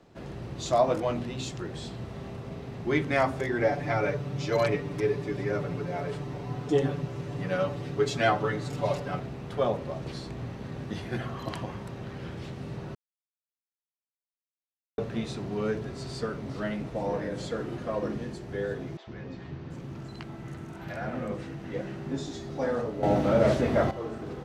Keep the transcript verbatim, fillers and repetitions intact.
Solid one-piece spruce. We've now figured out how to join it and get it through the oven without it. Yeah. You know, which now brings the cost down to twelve bucks. You know. A piece of wood that's a certain grain quality, a certain color, it's very expensive. And I don't know if, yeah, this is Clara walnut. I think I posted